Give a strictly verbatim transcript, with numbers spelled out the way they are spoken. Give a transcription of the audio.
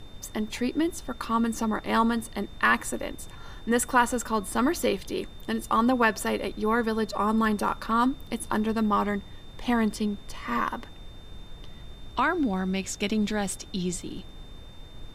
and treatments for common summer ailments and accidents. And this class is called Summer Safety, and it's on the website at your village online dot com. It's under the Modern Parenting tab. Armoire makes getting dressed easy.